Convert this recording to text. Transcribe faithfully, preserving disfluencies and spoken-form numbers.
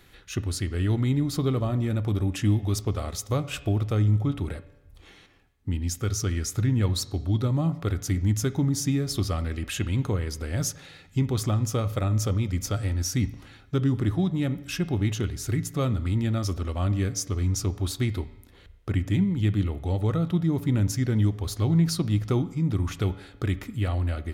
Še posebej je omenil sodelovanje na področju gospodarstva, športa in kulture. Minister se je strinjal s pobudama predsednice komisije Suzane Lep Šimenko S D S in poslanca Franca Medica N S I, da bi v prihodnje še povečali sredstva namenjena za delovanje Slovencev po svetu. Pri tem je bilo govora tudi o financiranju poslovnih subjektov in društev prek javne agencije.